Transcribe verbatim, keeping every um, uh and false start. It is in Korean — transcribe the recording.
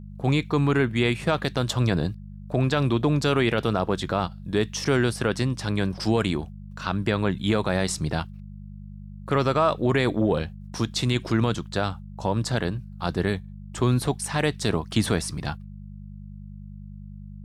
공익근무를 위해 휴학했던 청년은 공장 노동자로 일하던 아버지가 뇌출혈로 쓰러진 작년 구월 이후 간병을 이어가야 했습니다. 그러다가 올해 오월 부친이 굶어 죽자 검찰은 아들을 존속 살해죄로 기소했습니다.